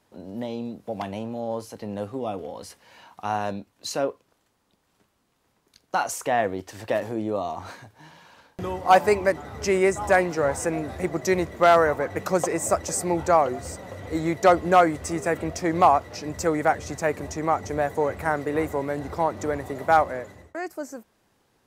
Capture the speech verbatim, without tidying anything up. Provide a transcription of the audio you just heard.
name, what my name was. I didn't know who I was. Um, so that's scary, to forget who you are. I think that G is dangerous and people do need to be wary of it because it is such a small dose. You don't know you're taking too much until you've actually taken too much, and therefore it can be lethal and you can't do anything about it. It was a